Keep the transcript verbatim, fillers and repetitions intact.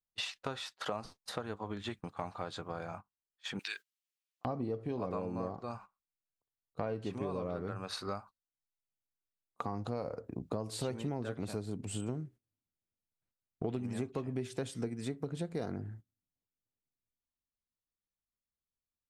Beşiktaş transfer yapabilecek mi kanka acaba ya? Şimdi Abi yapıyorlar valla. adamlarda Gayet kimi yapıyorlar alabilirler abi. mesela? Kanka Galatasaray kim Kimi alacak mesela derken siz- bu sezon? O da bilmiyorum gidecek, bakı ki. Beşiktaş'ta da gidecek, bakacak yani.